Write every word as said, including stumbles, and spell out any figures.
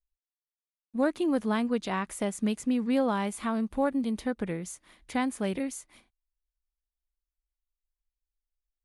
Working with Language Access makes me realize how important interpreters, translators,